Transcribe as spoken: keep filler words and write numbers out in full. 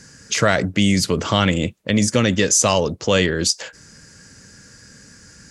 track bees with honey, and he's going to get solid players.